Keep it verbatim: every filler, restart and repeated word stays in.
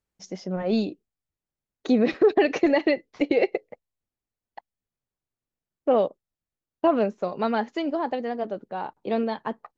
してしまい、気分悪くなるっていう。そう。多分そう。まあまあ、普通にご飯食べてなかったとか、いろんなあ